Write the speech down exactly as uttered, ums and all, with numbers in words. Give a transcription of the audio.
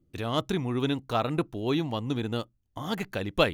രാത്രി മുഴുവനും കറന്റ് പോയും വന്നുമിരുന്ന് ആകെ കലിപ്പായി.